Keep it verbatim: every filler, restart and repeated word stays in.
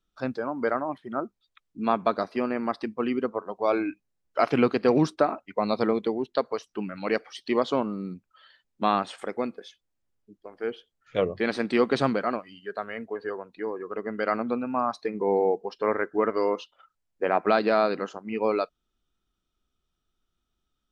gente, ¿no? En verano, al final, más vacaciones, más tiempo libre, por lo cual haces lo que te gusta y cuando haces lo que te gusta, pues tus memorias positivas son más frecuentes. Entonces, claro, tiene sentido que sea en verano y yo también coincido contigo. Yo creo que en verano es donde más tengo pues todos los recuerdos de la playa, de los amigos, la